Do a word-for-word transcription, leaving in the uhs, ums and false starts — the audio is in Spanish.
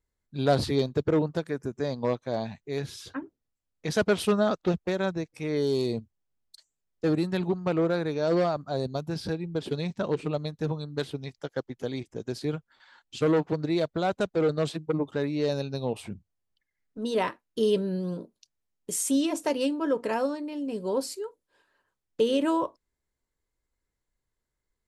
La siguiente pregunta que te tengo acá es, Ah, ¿esa persona tú esperas de que te brinde algún valor agregado a- además de ser inversionista o solamente es un inversionista capitalista? Es decir, solo pondría plata pero no se involucraría en el negocio. mira, em, sí estaría involucrado en el negocio, pero